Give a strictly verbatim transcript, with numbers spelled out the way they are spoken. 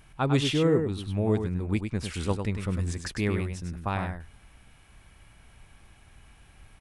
I was sure it was more than the weakness resulting from his experience in the fire.